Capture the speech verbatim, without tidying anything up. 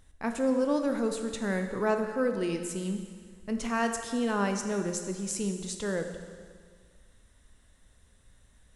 After a little their host returned, but rather hurriedly it seemed, and Tad's keen eyes noticed that he seemed disturbed.